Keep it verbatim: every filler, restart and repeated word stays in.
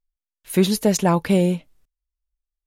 Fødselsdagslagkage.